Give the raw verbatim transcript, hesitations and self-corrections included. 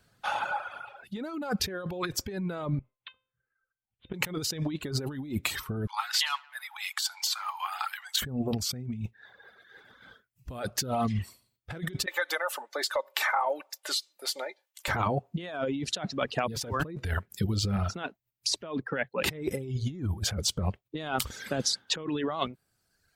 You know, not terrible. It's been um, it's been kind of the same week as every week for the last yeah. many weeks, and so uh, everything's feeling a little samey. But um, had a good takeout dinner from a place called Cow this this night. Cow. Yeah, you've talked about Cow yes, before. Yes, I played there. It was. Uh, it's not spelled correctly. K A U is how it's spelled. Yeah, that's totally wrong.